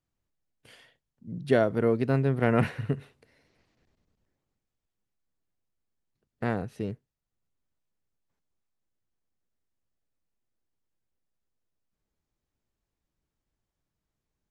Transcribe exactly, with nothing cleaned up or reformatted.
Ya, pero ¿qué tan temprano? Ah, sí.